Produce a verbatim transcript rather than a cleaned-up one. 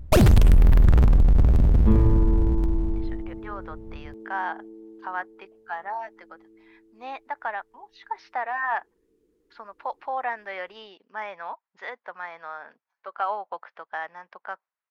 領土っていうか変わっていくからってことね。だからもしかしたらその ポ, ポーランドより前のずっと前のとか王国とかなんとか